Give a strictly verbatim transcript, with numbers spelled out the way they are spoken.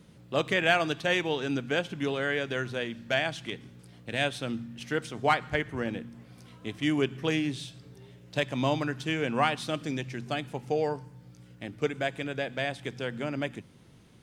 Located out on the table in the vestibule area, there's a basket. It has some strips of white paper in it. If you would please take a moment or two and write something that you're thankful for and put it back into that basket, they're going to make it.